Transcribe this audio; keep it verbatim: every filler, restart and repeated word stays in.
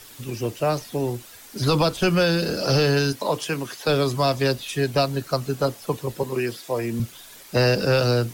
dużo czasu. Zobaczymy, o czym chce rozmawiać dany kandydat, co proponuje w swoim